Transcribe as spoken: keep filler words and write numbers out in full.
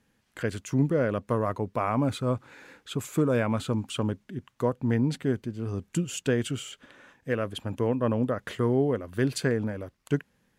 Greta Thunberg eller Barack Obama, så, så føler jeg mig som, som et, et godt menneske, det er det, der hedder dydstatus, eller hvis man beundrer nogen, der er kloge, eller veltalende, eller dygtige,